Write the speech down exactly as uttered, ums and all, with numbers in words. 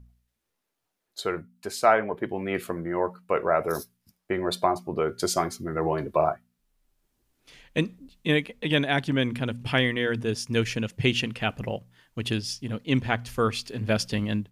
sort of deciding what people need from New York, but rather being responsible to, to selling something they're willing to buy. And you know, again, Acumen kind of pioneered this notion of patient capital, which is, you know, impact first investing. And